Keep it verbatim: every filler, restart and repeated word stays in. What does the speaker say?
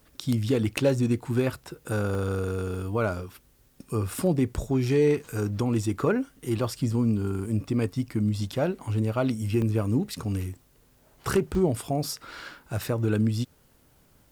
qui, via les classes de découverte, euh, voilà, euh, font des projets euh, dans les écoles. Et lorsqu'ils ont une, une thématique musicale, en général, ils viennent vers nous, puisqu'on est très peu en France à faire de la musique